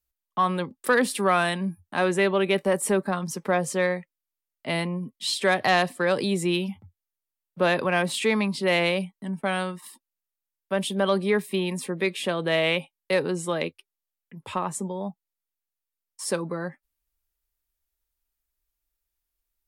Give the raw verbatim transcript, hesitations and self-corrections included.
on the first run, I was able to get that SOCOM suppressor and strut F real easy. But when I was streaming today in front of a bunch of Metal Gear fiends for Big Shell Day, it was like impossible. Sober.